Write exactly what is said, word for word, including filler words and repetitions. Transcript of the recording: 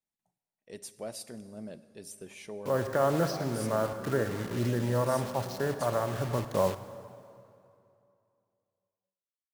Its western limit is the shore. Roedd gan y sinema grym i lunio'r amhosib a'r anhebygol.